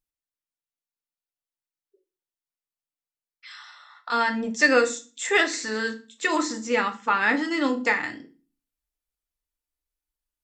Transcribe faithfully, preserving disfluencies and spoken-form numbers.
啊，你这个确实就是这样，反而是那种感